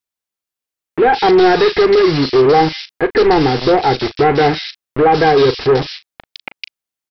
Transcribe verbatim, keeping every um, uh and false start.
Ne ame aɖeke meyi o la, ekema nadɔ atukpa ɖa, bla ɖa ɣetrɔ.